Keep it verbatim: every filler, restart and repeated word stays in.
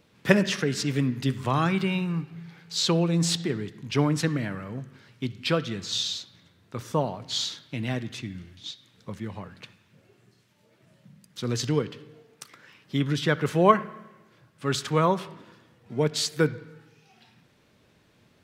penetrates even dividing soul and spirit, joints and marrow. It judges the thoughts and attitudes of your heart. So let's do it. Hebrews chapter four, verse twelve. What's the